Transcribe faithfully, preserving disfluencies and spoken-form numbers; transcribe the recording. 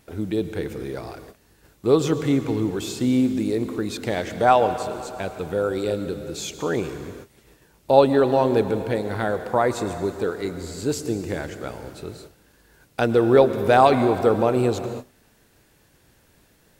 who did pay for the yacht. Those are people who received the increased cash balances at the very end of the stream. All year long, they've been paying higher prices with their existing cash balances, and the real value of their money has gone.